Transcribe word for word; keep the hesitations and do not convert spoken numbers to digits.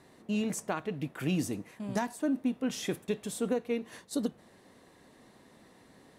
yield started decreasing. Mm. That's when people shifted to sugarcane. So the